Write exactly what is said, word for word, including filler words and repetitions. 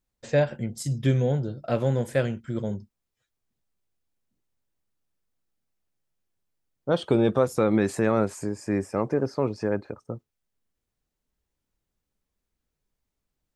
Faire une petite demande avant d'en faire une plus grande. Ah, je connais pas ça, mais c'est ouais, c'est c'est- c'est intéressant, j'essaierai de faire ça.